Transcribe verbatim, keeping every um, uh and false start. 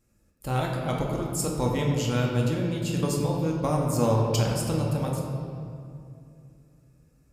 Tak, a pokrótce powiem, że będziemy mieć rozmowy bardzo często na temat